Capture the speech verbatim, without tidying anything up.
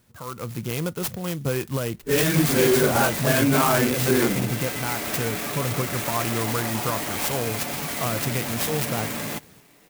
part of the game at this point, but like into at ten nine two to get back to quote unquote your body or where you drop your soul uh, to get your souls back.